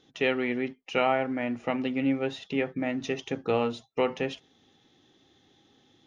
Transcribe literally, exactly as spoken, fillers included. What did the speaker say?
Voluntary retirement from the University of Manchester caused protests.